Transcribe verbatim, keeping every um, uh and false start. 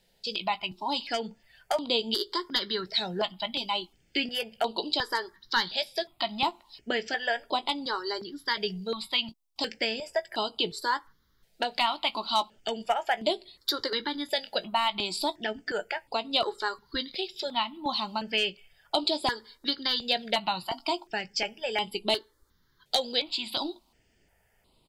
trên địa bàn thành phố hay không. Ông đề nghị các đại biểu thảo luận vấn đề này. Tuy nhiên, ông cũng cho rằng phải hết sức cân nhắc, bởi phần lớn quán ăn nhỏ là những gia đình mưu sinh, thực tế rất khó kiểm soát. Báo cáo tại cuộc họp, ông Võ Văn Đức, Chủ tịch Ủy ban nhân dân quận ba đề xuất đóng cửa các quán nhậu và khuyến khích phương án mua hàng mang về. Ông cho rằng việc này nhằm đảm bảo giãn cách và tránh lây lan dịch bệnh. Ông Nguyễn Chí Dũng,